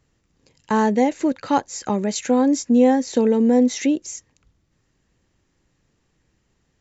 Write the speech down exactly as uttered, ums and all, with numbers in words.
Are There Food Courts Or restaurants near Solomon Streets